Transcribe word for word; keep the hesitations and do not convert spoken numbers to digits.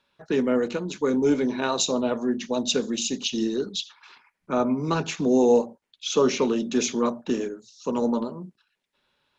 the Americans, we're moving house on average once every six years. A much more socially disruptive phenomenon.